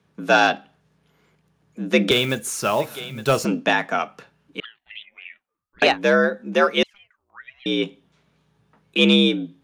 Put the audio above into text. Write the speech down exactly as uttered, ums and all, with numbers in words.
that the game itself the game doesn't back up. Yeah. Like there, there is any